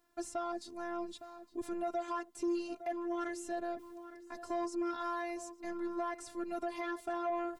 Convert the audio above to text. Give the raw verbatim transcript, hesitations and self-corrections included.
Massage lounge with another hot tea and water setup. I close my eyes and relax for another half hour.